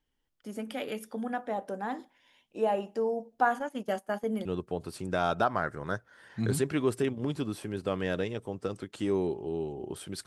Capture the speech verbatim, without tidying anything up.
Dicen que es como una peatonal y ahí tú pasas y ya estás en el... Do ponto assim da, da Marvel, né? Eu Uhum. sempre gostei muito dos filmes do Homem-Aranha, contanto que o- o- os filmes